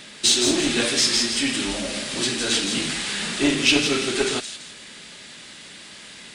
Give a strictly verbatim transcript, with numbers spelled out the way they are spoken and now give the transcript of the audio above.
Il a fait ses études aux États-Unis et je peux peut-être